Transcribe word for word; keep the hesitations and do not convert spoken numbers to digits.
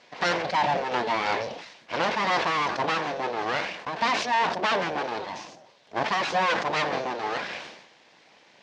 Paano cara mo nangyari? あなた方は拒むものは私を拒むものです。私を拒むものは